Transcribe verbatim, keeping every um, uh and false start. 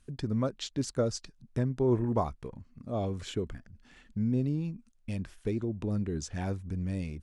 to the much-discussed tempo rubato of Chopin. Many and fatal blunders have been made